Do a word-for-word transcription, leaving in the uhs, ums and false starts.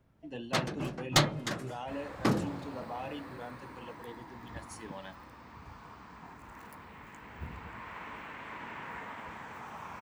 Dell'alto livello culturale raggiunto da Bari durante quella breve dominazione.